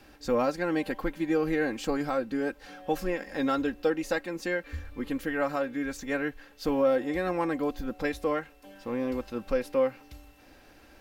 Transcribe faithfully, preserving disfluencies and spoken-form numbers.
So I was going to make a quick video here and show you how to do it. Hopefully in under thirty seconds here, we can figure out how to do this together. So uh, you're going to want to go to the Play Store. So we're going to go to the Play Store.